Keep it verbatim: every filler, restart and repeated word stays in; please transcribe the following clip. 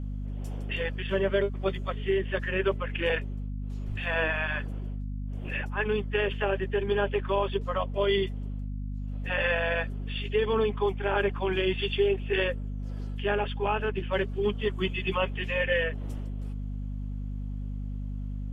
eh, bisogna avere un po' di pazienza, credo, perché eh, hanno in testa determinate cose, però poi eh, si devono incontrare con le esigenze che ha la squadra di fare punti e quindi di mantenere